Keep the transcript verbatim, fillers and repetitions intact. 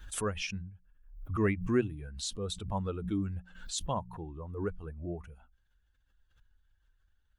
freshened. A great brilliance burst upon the lagoon, sparkled on the rippling water.